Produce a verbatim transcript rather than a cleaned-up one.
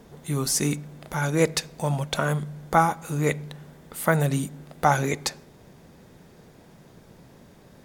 you will say parrot. One more time, parrot. Finally, parrot.